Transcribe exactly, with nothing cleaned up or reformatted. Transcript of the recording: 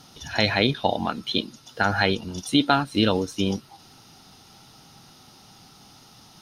係喺何文田但係唔知巴士路線